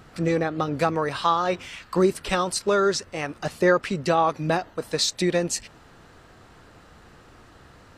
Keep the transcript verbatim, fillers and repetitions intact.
Afternoon at Montgomery High, grief counselors and a therapy dog met with the students.